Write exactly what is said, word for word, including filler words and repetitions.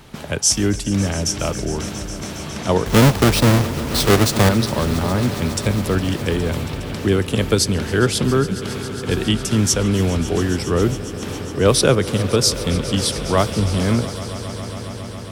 at C O T N A D S dot org. Our in-person service times are nine and ten thirty a.m. We have a campus near Harrisonburg at eighteen seventy-one Boyers Road. We also have a campus in East Rockingham